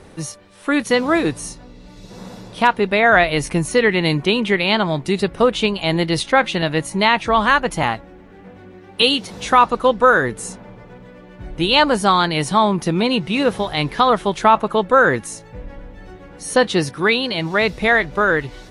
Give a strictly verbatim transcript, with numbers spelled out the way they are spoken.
fruits and roots. Capybara is considered an endangered animal due to poaching and the destruction of its natural habitat. eight. Tropical birds. The Amazon is home to many beautiful and colorful tropical birds, such as green and red parrot bird,